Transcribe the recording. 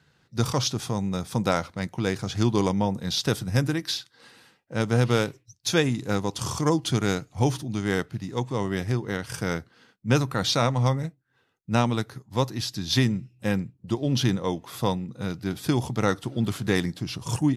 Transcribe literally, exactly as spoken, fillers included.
De gasten van uh, vandaag, mijn collega's Hildo Laman en Stefan Hendricks. Uh, we hebben twee uh, wat grotere hoofdonderwerpen die ook wel weer heel erg uh, met elkaar samenhangen. Namelijk, wat is de zin en de onzin ook van uh, de veelgebruikte onderverdeling tussen groei